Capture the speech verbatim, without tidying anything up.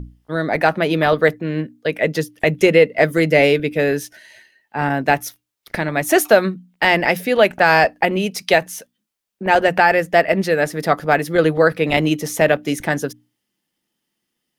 room. I got my email written. Like I just, I did it every day because uh, that's kind of my system. And I feel like that I need to get, now that that is, that engine, as we talked about, is really working, I need to set up these kinds of